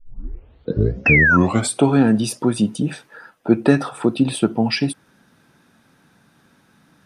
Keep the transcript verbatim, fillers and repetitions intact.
Pour restaurer un dispositif, peut-être faut-il se pencher